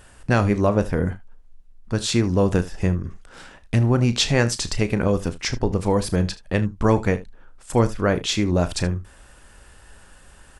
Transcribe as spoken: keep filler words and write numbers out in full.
Now he loveth her, but she loatheth him. And when he chanced to take an oath of triple divorcement, and broke it, forthright she left him.